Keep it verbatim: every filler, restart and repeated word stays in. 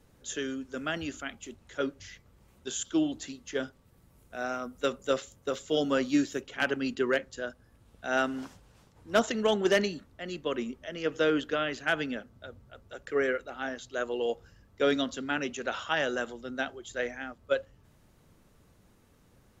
to the manufactured coach, the school teacher, uh, the, the, the former youth academy director. Um, nothing wrong with any anybody, any of those guys having a, a, a career at the highest level or going on to manage at a higher level than that which they have. But